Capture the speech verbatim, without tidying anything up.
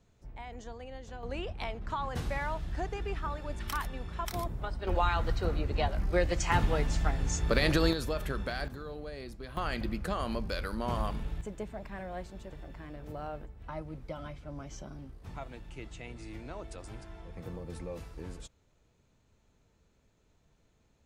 Angelina Jolie and Colin Farrell, could they be Hollywood's hot new couple? Must have been wild, the two of you together. We're the tabloids' friends. But Angelina's left her bad girl ways behind to become a better mom. It's a different kind of relationship, different kind of love. I would die for my son. Having a kid changes you. No, it doesn't. I think a mother's love is